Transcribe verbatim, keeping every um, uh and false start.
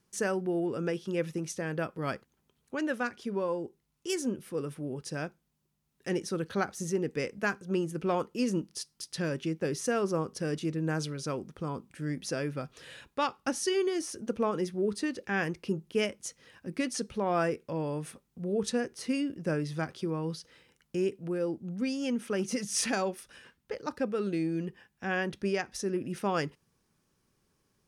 cell wall and making everything stand upright. When the vacuole isn't full of water and it sort of collapses in a bit, that means the plant isn't turgid, those cells aren't turgid, and as a result the plant droops over. But as soon as the plant is watered and can get a good supply of water to those vacuoles, it will re-inflate itself a bit like a balloon and be absolutely fine.